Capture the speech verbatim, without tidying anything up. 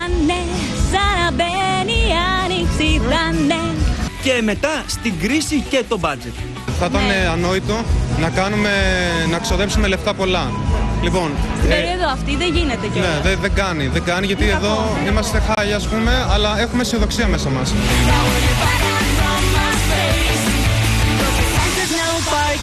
Ξαναμπαίνει η άνοιξη, δανέ. Και μετά στην κρίση και το budget. Θα ήταν ναι. ανόητο να κάνουμε, να ξοδέψουμε λεφτά πολλά. Λοιπόν, στην ε, περίοδο αυτή δεν γίνεται κιόλας. Ναι, δεν, δεν κάνει, δεν κάνει γιατί είναι εδώ κακό. Είμαστε χάλια ας πούμε, αλλά έχουμε αισιοδοξία μέσα μας.